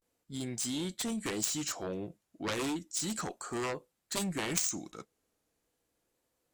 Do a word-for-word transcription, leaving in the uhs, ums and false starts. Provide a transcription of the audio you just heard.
隐棘真缘吸虫为棘口科真缘属的